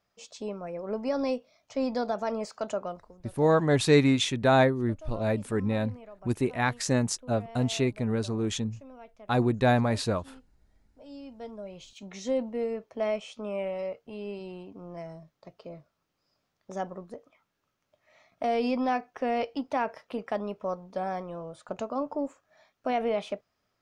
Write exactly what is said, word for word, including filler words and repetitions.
mojej ulubionej, czyli dodawanie skoczogonków. Before Mercedes should die, replied Ferdinand, with the accents of unshaken resolution, I would die myself. I będą jeść grzyby, pleśnie i inne takie zabrudzenia. Jednak i tak kilka dni po oddaniu skoczogonków pojawiła się